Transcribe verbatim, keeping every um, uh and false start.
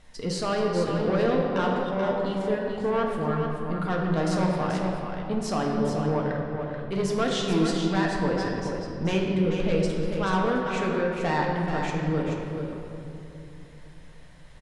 is soluble in oil, alcohol, ether, chloroform, and carbon disulfide, insoluble in water. It is much used in rat poisons, made into a paste with flour, sugar, fat, and Prussian blue.